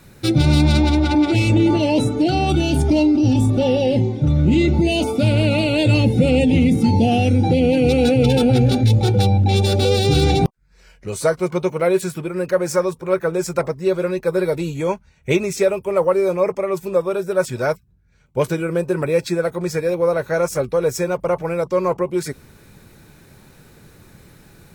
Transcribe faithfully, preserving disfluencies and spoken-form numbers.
Todos con gusto y placer a felicitarte. Los actos protocolarios estuvieron encabezados por la alcaldesa tapatía Verónica Delgadillo e iniciaron con la guardia de honor para los fundadores de la ciudad. Posteriormente, el mariachi de la comisaría de Guadalajara saltó a la escena para poner a tono a propios